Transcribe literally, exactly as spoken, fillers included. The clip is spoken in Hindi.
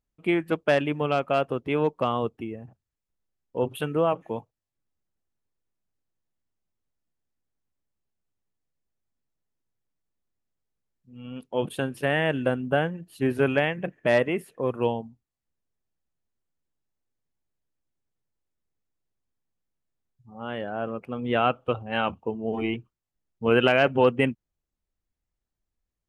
कि जो पहली मुलाकात होती है वो कहाँ होती है? ऑप्शन दो आपको। ऑप्शंस हैं लंदन, स्विट्जरलैंड, पेरिस और रोम। हाँ यार, मतलब याद तो है आपको मूवी। मुझे लगा है बहुत दिन।